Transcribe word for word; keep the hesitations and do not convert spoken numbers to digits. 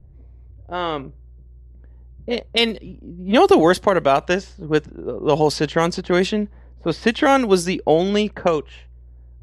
Um, and, and you know what the worst part about this with the whole Citron situation? So Citron was the only coach